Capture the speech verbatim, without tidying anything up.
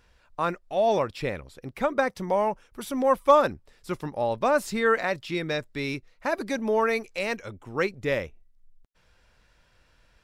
on all our channels. And come back tomorrow for some more fun. So from all of us here at G M F B, have a good morning and a great day.